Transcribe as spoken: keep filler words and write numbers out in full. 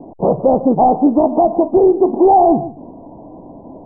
Professor Hawkins are about to be deployed.